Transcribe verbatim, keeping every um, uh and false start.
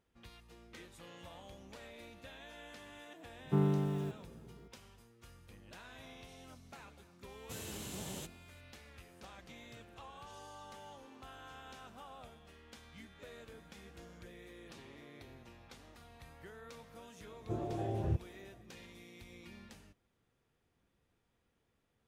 Girl, 'cause you're going with me.